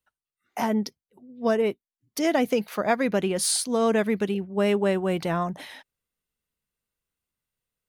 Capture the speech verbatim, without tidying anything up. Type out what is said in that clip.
And what it did, I think, for everybody is slowed everybody way, way, way down.